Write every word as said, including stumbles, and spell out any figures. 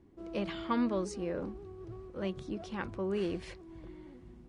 It humbles you like you can't believe.